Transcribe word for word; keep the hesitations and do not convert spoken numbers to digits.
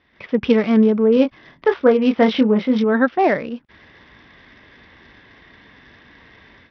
said Peter amiably. "This lady says she wishes you were her fairy."